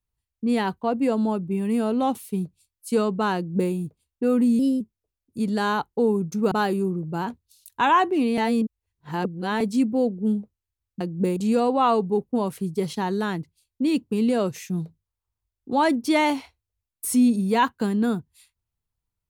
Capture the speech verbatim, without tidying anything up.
ni àkọ́bí ọmọbìnrin Ọlọ́fin ti ọba àgbẹ̀yìn lórí ìlà Oòduà Yorùbá. Arábìnrin Ayinni Àgbọ̀n Ajíbógun Àgbẹ̀yìn di Ọwá Obòkun of Ìjẹ̀ṣà Land ní ìpínlẹ̀ Ọ̀ṣun. Wọ́n jẹ́ ti ìyá kan náà.